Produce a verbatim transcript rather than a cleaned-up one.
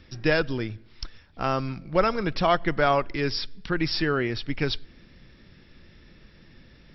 deadly. Um, what I'm going to talk about is pretty serious because